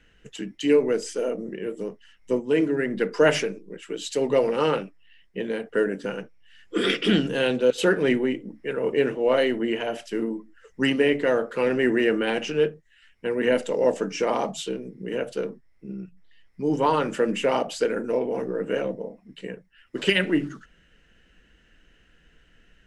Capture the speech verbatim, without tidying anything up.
to deal with um, you know, the, the lingering depression, which was still going on in that period of time. And uh, certainly we, you know, in Hawaii, we have to remake our economy, reimagine it, and we have to offer jobs, and we have to move on from jobs that are no longer available. We can't, we can't re